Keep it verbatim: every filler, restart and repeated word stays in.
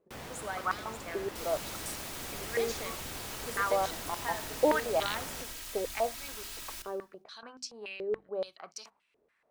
his life is terrible. In addition, his addictions have given rise to every week I will be coming to you with a different